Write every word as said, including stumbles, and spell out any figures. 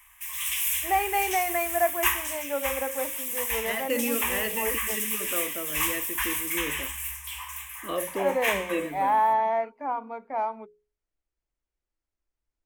नहीं नहीं नहीं नहीं मेरा क्वेश्चन चेंज हो गया मेरा क्वेश्चन चेंज हो गया ऐसे नहीं ऐसे नहीं होता होता भाई ऐसे चेंज नहीं होता अब तो यार खाम खाम